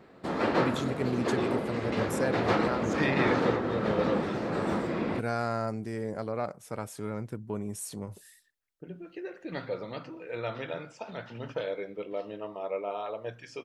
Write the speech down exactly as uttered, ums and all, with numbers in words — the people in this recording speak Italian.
Vicini che mi dicevi che fanno le conserve ogni anno. Sì, proprio loro. Grandi, allora sarà sicuramente buonissimo. Volevo chiederti una cosa, ma tu la melanzana come fai a renderla meno amara? La, la metti sotto